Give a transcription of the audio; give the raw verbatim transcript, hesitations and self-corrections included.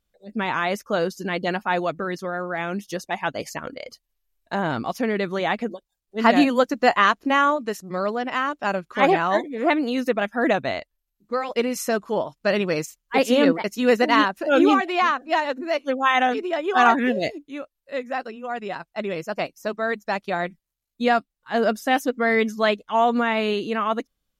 with my eyes closed and identify what birds were around just by how they sounded. Um, alternatively, I could look. Have you looked at the app now? This Merlin app out of Cornell? I haven't, I haven't used it, but I've heard of it. Girl, it is so cool. But anyways, it's I you. Am it's you as an app. Oh, you are the app. Yeah, exactly. Why I don't, you, you I don't are, have it. You, exactly. You are the app. Anyways, okay. So birds, backyard. Yep. I'm obsessed with birds. Like all my, you know, all the